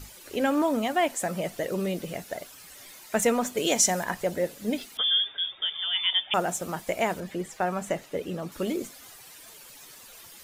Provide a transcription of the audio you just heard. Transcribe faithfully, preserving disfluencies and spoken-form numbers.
inom många verksamheter och myndigheter. Fast jag måste erkänna att jag blev mycket talas om att det även finns farmaceuter inom polis.